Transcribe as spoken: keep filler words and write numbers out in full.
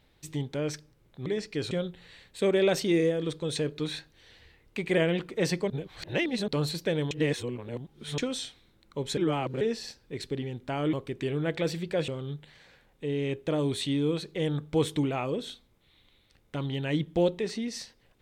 distintas que son sobre las ideas, los conceptos que crearon el, ese concepto. Entonces tenemos eso, muchos observables, experimentables, que tienen una clasificación eh, traducidos en postulados. También hay hipótesis,